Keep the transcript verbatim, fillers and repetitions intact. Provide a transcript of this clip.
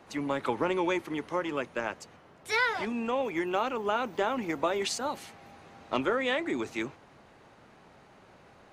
You, Michael, running away from your party like that. Dad! You know you're not allowed down here by yourself. I'm very angry with you.